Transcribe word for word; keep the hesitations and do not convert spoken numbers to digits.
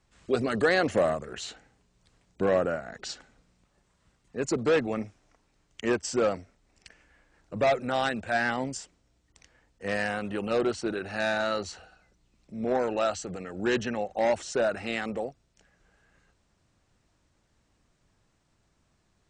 with my grandfather's broad axe. It's a big one. It's uh, about nine pounds, and you'll notice that it has more or less of an original offset handle.